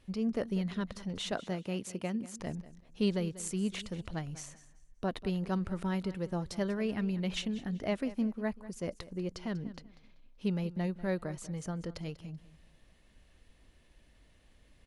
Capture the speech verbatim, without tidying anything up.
that the inhabitants shut their gates against him, he laid siege to the place. But being unprovided with artillery, ammunition, and everything requisite for the attempt, he made no progress in his undertaking.